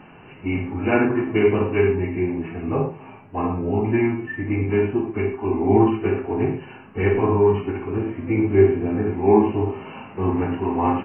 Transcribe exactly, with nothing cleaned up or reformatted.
ఈ Pulla Reddy paper plate making machine లో మనం ఓన్లీ సిట్టింగ్ ప్లేట్స్ పెట్టుకుని రోల్స్ పెట్టుకుని పేపర్ రోల్స్ పెట్టుకుని సిట్టింగ్ ప్లేట్స్ కానీ రోల్స్ పెట్టుకుని